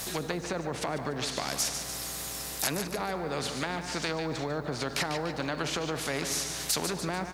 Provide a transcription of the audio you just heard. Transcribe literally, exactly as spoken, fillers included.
what they said were five British spies. And this guy with those masks that they always wear because they're cowards and never show their face. So with this mask,